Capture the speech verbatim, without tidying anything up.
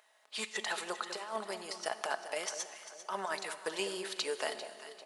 You should have looked down when you said that, Bess. I might have believed you then.